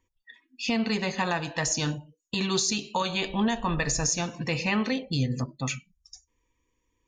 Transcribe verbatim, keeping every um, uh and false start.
Henry deja la habitación y Lucy oye una conversación de Henry y el Doctor.